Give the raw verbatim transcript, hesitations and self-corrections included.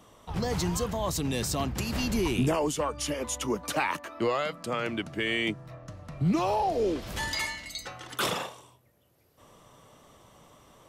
Legends of Awesomeness on D V D. Now's our chance to attack. Do I have time to pee? No!